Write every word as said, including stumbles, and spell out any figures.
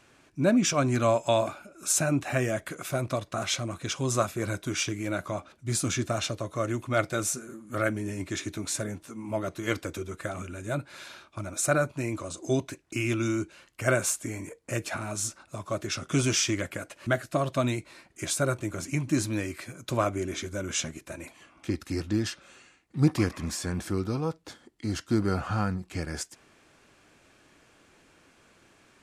Nem is annyira a szent helyek fenntartásának és hozzáférhetőségének a biztosítását akarjuk, mert ez reményeink és hitünk szerint magától értetődő kell, hogy legyen, hanem szeretnénk az ott élő keresztény egyházakat és a közösségeket megtartani, és szeretnénk az intézményeik továbbélését elősegíteni. Két kérdés. Mit értünk Szentföld alatt, és kb. Hány kereszt